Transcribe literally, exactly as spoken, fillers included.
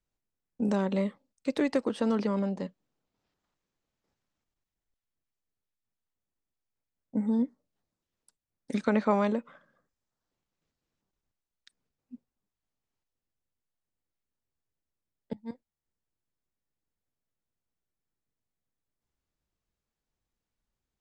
Dale. ¿Qué estuviste escuchando últimamente? Ujú. El conejo malo. Ujú.